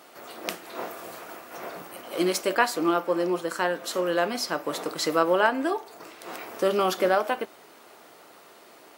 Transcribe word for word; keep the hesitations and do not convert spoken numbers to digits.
En este caso no la podemos dejar sobre la mesa puesto que se va volando, entonces no nos queda otra que